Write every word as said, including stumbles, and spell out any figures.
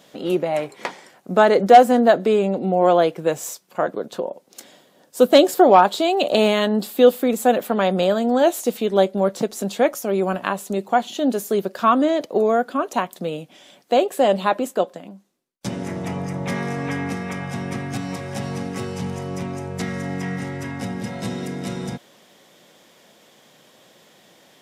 eBay, but it does end up being more like this hardwood tool. So thanks for watching, and feel free to sign up for my mailing list if you'd like more tips and tricks, or you want to ask me a question. Just leave a comment or contact me. Thanks, and happy sculpting.